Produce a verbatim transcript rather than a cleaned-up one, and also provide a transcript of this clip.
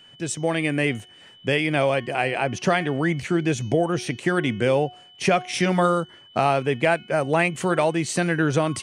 this morning, and they've, they, you know, I, I, I was trying to read through this border security bill. Chuck Schumer, uh, they've got uh, Langford, all these senators on T